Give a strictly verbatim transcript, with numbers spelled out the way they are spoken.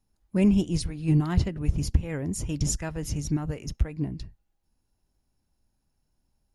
When he is reunited with his parents, he discovers his mother is pregnant.